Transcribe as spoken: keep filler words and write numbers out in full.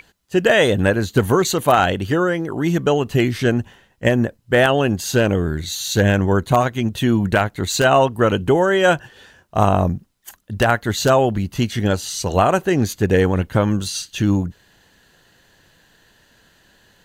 today, and that is Diversified Hearing Rehabilitation and Balance Centers. And we're talking to Doctor Sal Gradadoria. Um, Doctor Sal will be teaching us a lot of things today when it comes to